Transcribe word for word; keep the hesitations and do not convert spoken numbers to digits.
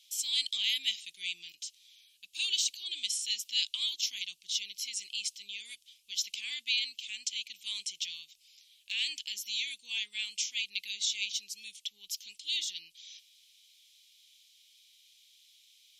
sign I M F agreement. A Polish economist says there are trade opportunities in Eastern Europe which the Caribbean can take advantage of. And as the Uruguay round trade negotiations move towards conclusion,